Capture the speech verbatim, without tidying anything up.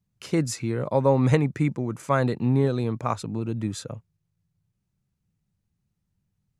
kids here, although many people would find it nearly impossible to do so.